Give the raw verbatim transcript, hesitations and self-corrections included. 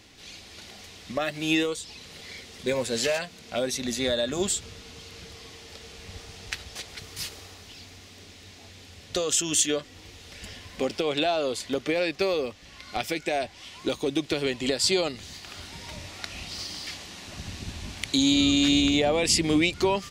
Más nidos. Vemos allá, a ver si le llega la luz. Todo sucio, por todos lados. Lo peor de todo, afecta los conductos de ventilación. Y a ver si me ubico.